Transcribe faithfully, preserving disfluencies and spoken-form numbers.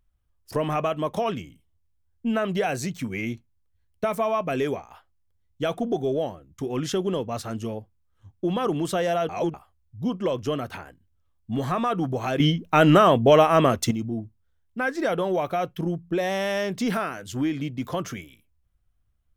From Herbert Macaulay, Nnamdi Azikiwe, Tafawa Balewa, Yakubu Gowon to Olusegun Obasanjo, Umaru Musa Yar'Adua, Goodluck Jonathan, Muhammadu Buhari, and now Bola Ahmed Tinubu. Nigeria don waka through plenty hands wey lead the country.